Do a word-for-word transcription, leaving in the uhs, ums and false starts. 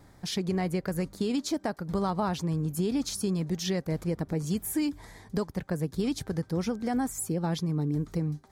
Геннадия Казакевича, так как была важная неделя чтения бюджета и ответ оппозиции, доктор Казакевич подытожил для нас все важные моменты.